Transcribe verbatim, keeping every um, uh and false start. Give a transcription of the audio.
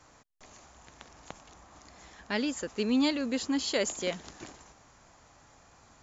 алиса ты меня любишь на счастье